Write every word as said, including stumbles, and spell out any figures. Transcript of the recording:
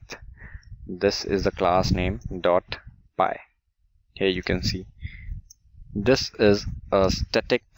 this is the class name dot py. Here you can see this is a static